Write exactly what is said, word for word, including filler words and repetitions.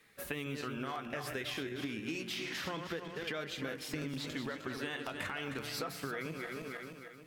things are not as they should be. Each trumpet judgment seems to represent a kind of suffering.